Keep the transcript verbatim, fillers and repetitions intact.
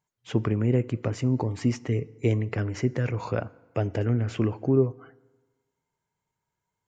Su primera equipación consiste en camiseta roja, pantalón azul oscuro